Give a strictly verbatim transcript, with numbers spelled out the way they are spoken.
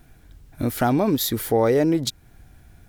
Mframa musufɔeɛ no